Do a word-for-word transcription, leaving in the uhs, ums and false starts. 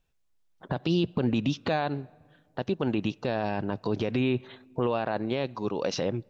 Tapi pendidikan, tapi pendidikan aku jadi keluarannya guru S M